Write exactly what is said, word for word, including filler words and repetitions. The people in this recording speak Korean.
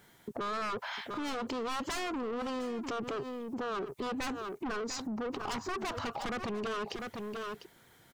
아, 그냥 여기 일반 우리들 뭐 일반 뭐 아무나 다 걸어 댕겨 걸어 댕겨